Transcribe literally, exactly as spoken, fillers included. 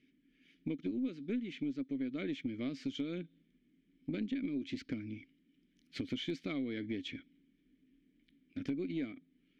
Bo gdy u was byliśmy, zapowiadaliśmy was, że będziemy uciskani. Co też się stało, jak wiecie. Dlatego i ja